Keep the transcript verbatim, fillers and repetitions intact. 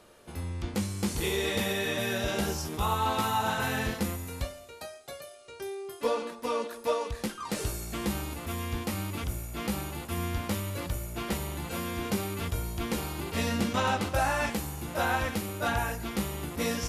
Here's my book, book, book. In my back, back, back is